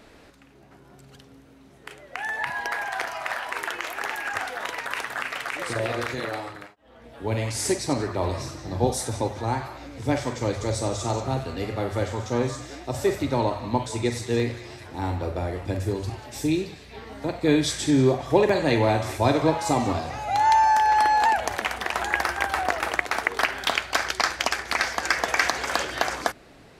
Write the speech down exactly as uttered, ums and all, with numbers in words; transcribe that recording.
Winning six hundred dollars on the Holstall plaque, Professional Choice Dressage saddle pad, donated by Professional Choice, a fifty dollar Moxie gift certificate, and a bag of Penfield feed. That goes to Hollybell Naywad, five o'clock somewhere.